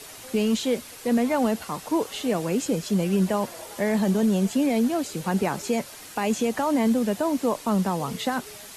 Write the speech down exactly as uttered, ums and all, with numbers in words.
原因是人们认为跑酷是有危险性的运动，而很多年轻人又喜欢表现，把一些高难度的动作放到网上，